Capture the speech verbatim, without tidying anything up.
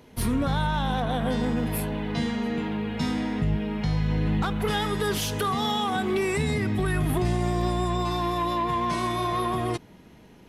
А правда, что они плывут.